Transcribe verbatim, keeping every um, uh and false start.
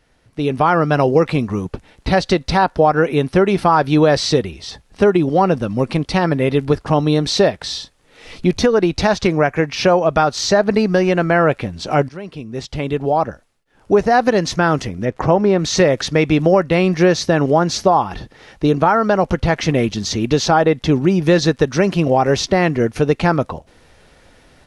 The Environmental Working Group tested tap water in thirty-five U S cities. thirty-one of them were contaminated with chromium six. Utility testing records show about seventy million Americans are drinking this tainted water. With evidence mounting that chromium six may be more dangerous than once thought, the Environmental Protection Agency decided to revisit the drinking water standard for the chemical.